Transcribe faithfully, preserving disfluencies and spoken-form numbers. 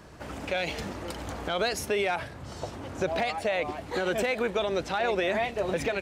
Okay, now that's the uh, the pat tag. Now the tag we've got on the tail there is going to